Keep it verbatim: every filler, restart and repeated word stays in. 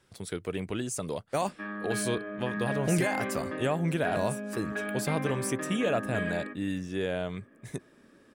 som ska ut på ringpolisen då. Ja. Och så, då hade de hon grät va? Ja, hon grät. Ja, fint. Och så hade de citerat henne i,